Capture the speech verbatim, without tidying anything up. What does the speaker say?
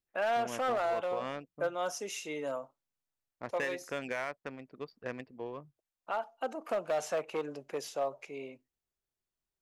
Ah, Não é tão boa falaram. quanto. Eu não assisti, não. A série Talvez. Cangaço é muito, gos- é muito boa. A, a do cangaço é aquele do pessoal que